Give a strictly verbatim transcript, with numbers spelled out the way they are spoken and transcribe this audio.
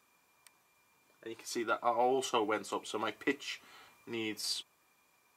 And you can see that I also went up, so my pitch needs